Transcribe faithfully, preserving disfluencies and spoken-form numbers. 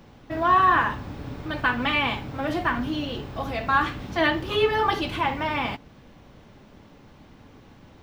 ว่ามันตังค์แม่มันไม่ใช่ตังค์พี่โอเคปะฉะนั้นพี่ไม่ต้องมาคิดแทนแม่